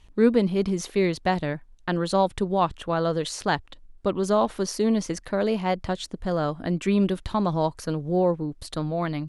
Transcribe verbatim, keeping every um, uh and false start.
Reuben hid his fears better, and resolved to watch while others slept, but was off as soon as his curly head touched the pillow, and dreamed of tomahawks and war whoops till morning.